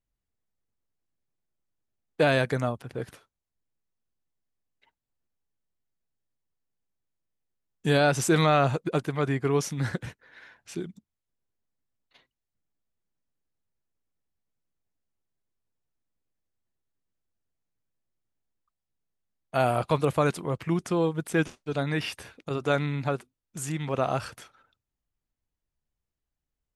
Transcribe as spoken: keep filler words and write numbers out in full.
Ja, ja, genau, perfekt. Ja, es ist immer, halt immer die großen. sind- Äh, kommt drauf an, jetzt, ob man Pluto mitzählt oder nicht. Also dann halt sieben oder acht.